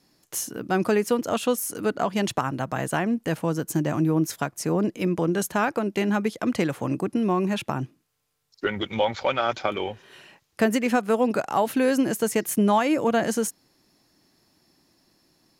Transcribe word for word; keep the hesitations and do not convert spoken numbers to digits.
Beim Koalitionsausschuss wird auch Jens Spahn dabei sein, der Vorsitzende der Unionsfraktion im Bundestag. Und den habe ich am Telefon. Guten Morgen, Herr Spahn. Schönen guten Morgen, Frau Naht. Hallo. Können Sie die Verwirrung auflösen? Ist das jetzt neu oder ist es